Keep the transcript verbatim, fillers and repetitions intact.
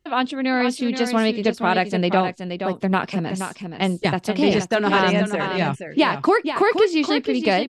entrepreneurs who just want to make a good product and they don't, and they don't, like, they're not chemists, like, they're not chemists, and yeah. that's okay. They just don't know how to answer. Yeah, yeah. Cork, yeah. Cork is usually pretty good.